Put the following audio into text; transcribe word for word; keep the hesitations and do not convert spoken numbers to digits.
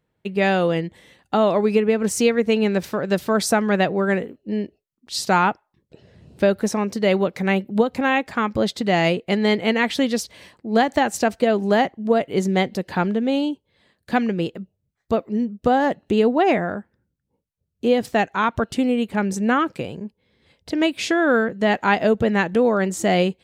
to go? And, oh, are we going to be able to see everything in the fir- the first summer that we're going to n- stop, focus on today? What can I, what can I accomplish today? And then, and actually just let that stuff go. Let what is meant to come to me, come to me, but, but be aware if that opportunity comes knocking to make sure that I open that door and say,